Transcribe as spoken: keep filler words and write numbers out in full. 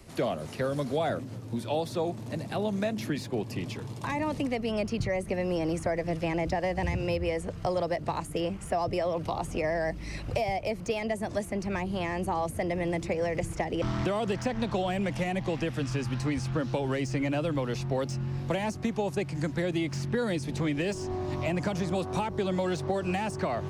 daughter, Kara McGuire, who's also an elementary school teacher. I don't think that being a teacher has given me any sort of advantage other than I'm maybe is a little bit bossy, so I'll be a little bossier. If Dan doesn't listen to my hands, I'll send him in the trailer to study. There are the technical and mechanical differences between sprint boat racing and other motorsports, but I asked people if they can compare the experience between this and the country's most popular motorsport, NASCAR.